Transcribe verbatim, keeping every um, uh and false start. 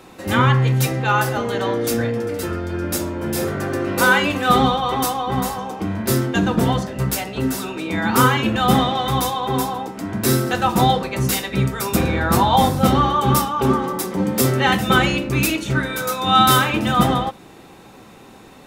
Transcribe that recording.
Not if you've got a little trick. I know that the walls couldn't get any gloomier. I know that the hallway could stand to be roomier. Although that might be true, I know